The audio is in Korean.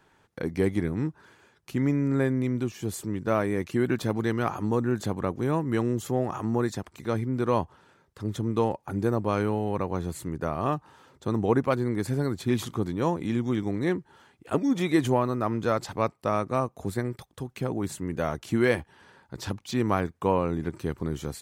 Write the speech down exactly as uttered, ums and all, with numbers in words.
개기름. 김인래님도 주셨습니다. 예, 기회를 잡으려면 앞머리를 잡으라고요. 명수홍 앞머리 잡기가 힘들어 당첨도 안 되나 봐요라고 하셨습니다. 저는 머리 빠지는 게 세상에서 제일 싫거든요. 일구일공님 야무지게 좋아하는 남자 잡았다가 고생 톡톡히 하고 있습니다. 기회 잡지 말걸 이렇게 보내주셨습니다.